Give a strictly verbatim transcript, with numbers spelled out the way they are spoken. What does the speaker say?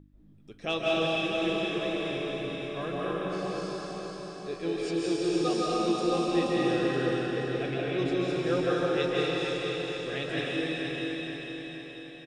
The council. It was, it was something, it was something there. I mean, it was, it was terrible. It is, granted.